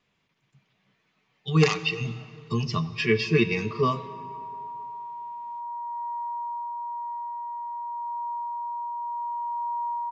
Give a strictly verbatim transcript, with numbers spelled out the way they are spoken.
欧亚平衡草是睡莲科